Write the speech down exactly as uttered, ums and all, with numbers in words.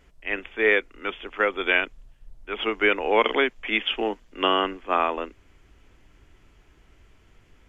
and said, Mister President, this will be an orderly, peaceful, nonviolent